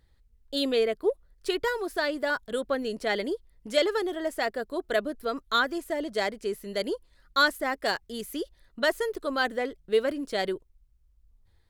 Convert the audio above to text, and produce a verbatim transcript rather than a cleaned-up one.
ఈ మేరకు చిఠాముసాయిదా రూపొందించాలని జలవనరుల శాఖకు ప్రభుత్వం ఆదేశాలు జారీ చేసిందని ఆ శాఖ ఈసీ బసంత్ కుమార్ ధల్ వివరించారు.